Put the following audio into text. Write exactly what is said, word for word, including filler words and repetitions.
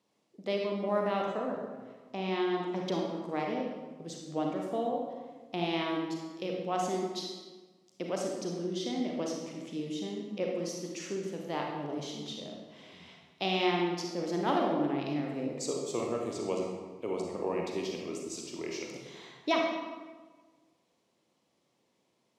They were more about her. And I don't regret it. It was wonderful. And it wasn't, it wasn't delusion. It wasn't confusion. It was the truth of that relationship. And there was another woman I interviewed. So, so in her case, it wasn't, it wasn't her orientation. It was the situation. Yeah.